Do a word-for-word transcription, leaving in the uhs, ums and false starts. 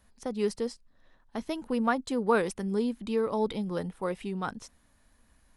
said Eustace. "I think we might do worse than leave dear old England for a few months."